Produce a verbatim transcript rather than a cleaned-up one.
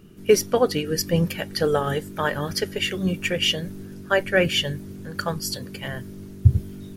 His body was being kept alive by artificial nutrition, hydration, and constant care.